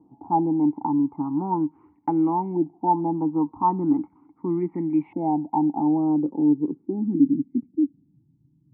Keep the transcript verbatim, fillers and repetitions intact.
Parliament Anita Among, along with four members of Parliament who recently shared an award of four hundred sixty